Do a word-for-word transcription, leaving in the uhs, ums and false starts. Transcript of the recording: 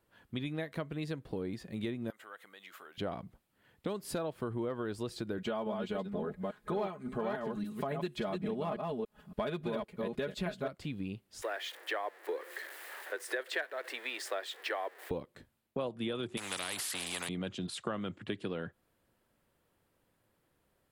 meeting that company's employees and getting them to recommend you for a job. Don't settle for whoever has listed their job on a job board. Go out and proactively find the job you'll love. Buy the book at devchat.tv slash job book. That's devchat.tv slash job book. Well, the other thing that I see, you know, you mentioned Scrum in particular.